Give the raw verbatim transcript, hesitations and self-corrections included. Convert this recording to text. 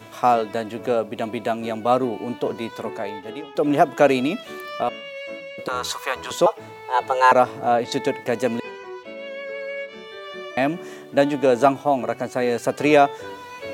hal dan juga bidang-bidang yang baru untuk diterokai. Jadi untuk melihat perkara ini, uh, Doktor Sufian Jusuf, uh, pengarah uh, Institut Kajian M, dan juga Zhang Hong, rakan saya Satria,